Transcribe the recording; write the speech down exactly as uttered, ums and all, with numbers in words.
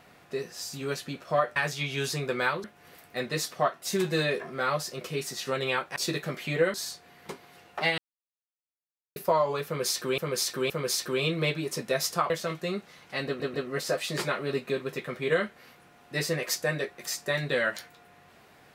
this U S B part as you're using the mouse, and this part to the mouse in case it's running out to the computers. And far away from a screen, from a screen, from a screen, maybe it's a desktop or something, and the, the, the reception is not really good with the computer. There's an extender, extender